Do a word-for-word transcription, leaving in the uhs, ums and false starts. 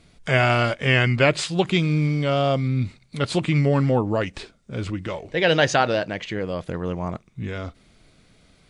Uh, and that's looking um, that's looking more and more right as we go. They got a nice out of that next year, though, if they really want it. Yeah.